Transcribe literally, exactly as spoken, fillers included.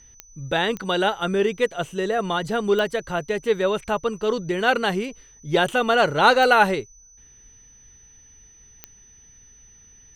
Bank मला अमेरिकेत असलेल्या माझ्या मुलाच्या खात्याचे व्यवस्थापन करू देणार नाही याचा मला राग आला आहे.